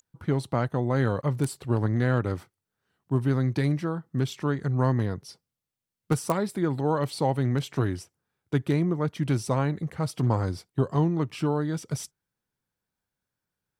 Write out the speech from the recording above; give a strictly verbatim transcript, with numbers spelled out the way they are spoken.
peels back a layer of this thrilling narrative, revealing danger, mystery, and romance. Besides the allure of solving mysteries, the game lets you design and customize your own luxurious aesthetic.